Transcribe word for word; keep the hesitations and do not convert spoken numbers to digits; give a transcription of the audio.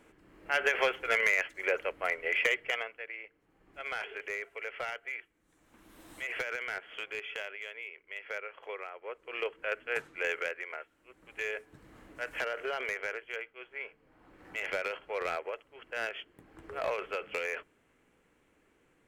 هدف فاصله مهدی تا پایین شهید کلانتری و محصوله پل فردیس. محور مسعود شریانی محور خرم‌آباد پر لختت و اطلاع بعدی مسعود بوده و تردد هم محور جایگزین محور خرم‌آباد کوه‌دشت و آزاد راه